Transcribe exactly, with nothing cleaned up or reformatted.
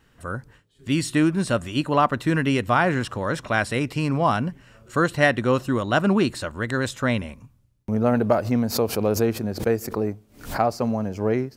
These students of the Equal Opportunity Advisors course, Class eighteen one, first had to go through eleven weeks of rigorous training. We learned about human socialization. It's basically how someone is raised.